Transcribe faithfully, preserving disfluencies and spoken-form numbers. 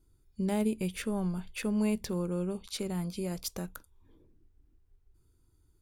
nari ekyoma ky'omwetoorooro ky'erangi ya kitaka.